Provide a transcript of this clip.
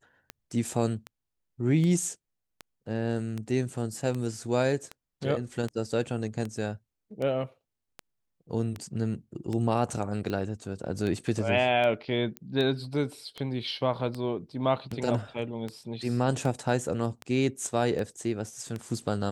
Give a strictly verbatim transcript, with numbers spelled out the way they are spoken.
die von Reese, ähm, den von Seven versus. Wild, der ja. Influencer aus Deutschland, den kennst du ja. Ja. Und einem Rumatra angeleitet wird. Also ich bitte dich. Ja, okay. Das, das finde ich schwach. Also die Marketingabteilung ist nicht. Die Mannschaft heißt auch noch G zwei F C. Was ist das für ein Fußballname?